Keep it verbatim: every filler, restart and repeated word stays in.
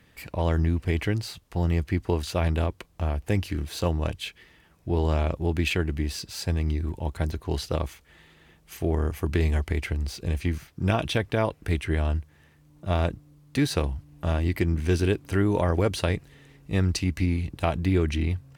all our new patrons. Plenty of people have signed up. Uh, thank you so much. We'll uh, we'll be sure to be sending you all kinds of cool stuff for for being our patrons. And if you've not checked out Patreon, uh, do so. Uh, you can visit it through our website, m t p dot dog.